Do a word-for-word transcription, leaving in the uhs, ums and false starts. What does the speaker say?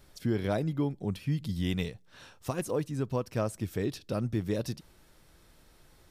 für Reinigung und Hygiene. Falls euch dieser Podcast gefällt, dann bewertet